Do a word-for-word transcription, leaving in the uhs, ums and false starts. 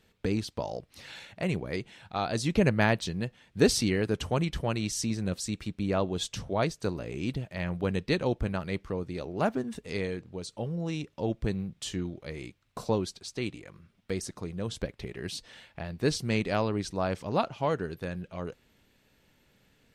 baseball. Anyway, uh, as you can imagine, this year, the twenty twenty season of C P B L was twice delayed, and when it did open on April the eleventh, it was only open to a closed stadium, basically no spectators, and this made Ellery's life a lot harder than our